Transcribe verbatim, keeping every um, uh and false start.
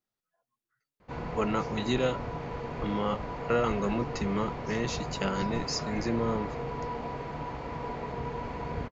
mbona ugira amarangamutima menshi cyane sinzi impamvu